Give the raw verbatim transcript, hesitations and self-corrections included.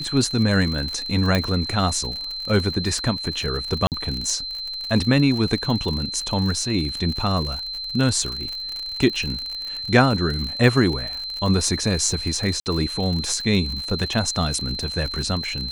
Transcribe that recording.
It was the merriment in Raglan Castle over the discomfiture of the bumpkins, and many were the compliments Tom received in parlour, nursery, kitchen, guardroom, everywhere, on the success of his hastily formed scheme for the chastisement of their presumption.